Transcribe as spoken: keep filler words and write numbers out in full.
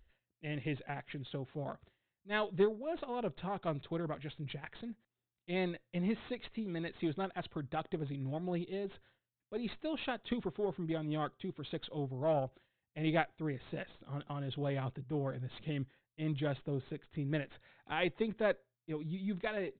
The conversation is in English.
and his actions so far. Now, there was a lot of talk on Twitter about Justin Jackson, and in his sixteen minutes, he was not as productive as he normally is, but he still shot two for four from beyond the arc, two for six overall, and he got three assists on, on his way out the door in this game in just those sixteen minutes. I think that you know you, you've got to